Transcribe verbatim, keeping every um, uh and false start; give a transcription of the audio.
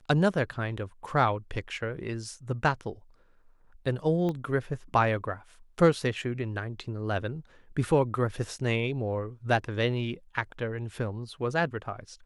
Another kind of crowd picture is The Battle, an old Griffith biograph, first issued in nineteen eleven, before Griffith's name or that of any actor in films was advertised.